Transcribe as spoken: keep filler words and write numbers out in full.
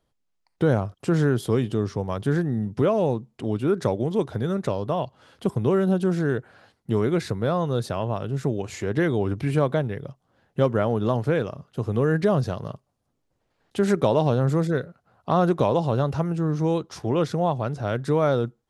对啊，就是所以就是说嘛，就是你不要，我觉得找工作肯定能找得到。就很多人他就是有一个什么样的想法呢？就是我学这个我就必须要干这个，要不然我就浪费了。就很多人是这样想的，就是搞得好像说是啊，就搞得好像他们就是说除了生化环材之外的